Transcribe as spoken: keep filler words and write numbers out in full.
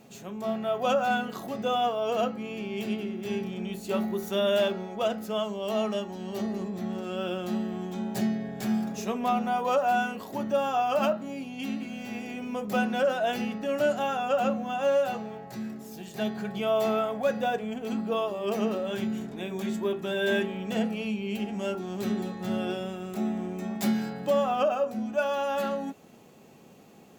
چمن و خدا بینیست یا خسم و تارم چمن و خدا بیم بنای در آوام سجده کردیا و درگای نویش و بین ایمم باورم